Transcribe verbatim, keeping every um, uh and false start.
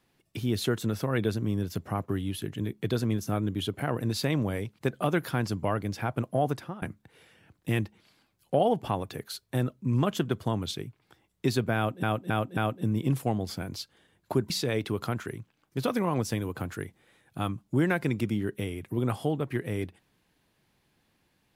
he asserts an authority doesn't mean that it's a proper usage, and it, it doesn't mean it's not an abuse of power, in the same way that other kinds of bargains happen all the time. And all of politics and much of diplomacy is about out, out, out in the informal sense. Could we say to a country, there's nothing wrong with saying to a country, um, we're not going to give you your aid. We're going to hold up your aid